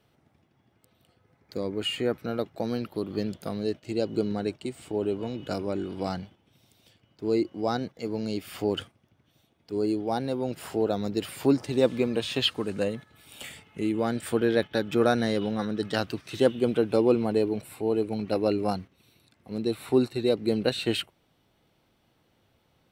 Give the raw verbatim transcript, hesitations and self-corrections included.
তো অবশ্যই আপনারা কমেন্ট করবেন। তো আমাদের থ্রি আপ গেম মারে কি ফোর এবং ডাবল ওয়ান। তো এই ওয়ান এবং এই ফোর, তো এই ওয়ান এবং ফোর আমাদের ফুল থ্রি আপ গেমটা শেষ করে দেয়। এই ওয়ান ফোরের একটা জোড়া নেয় এবং আমাদের যেহেতু থ্রি আপ গেমটা ডবল মারে এবং ফোর এবং ডাবল ওয়ান আমাদের ফুল থ্রি আপ গেমটা শেষ